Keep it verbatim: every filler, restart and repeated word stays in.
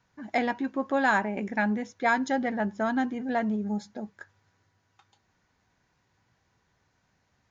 È la più popolare e grande spiaggia della zona di Vladivostok.